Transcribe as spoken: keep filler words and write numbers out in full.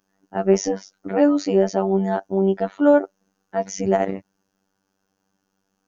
a veces reducidas a una única flor axilar.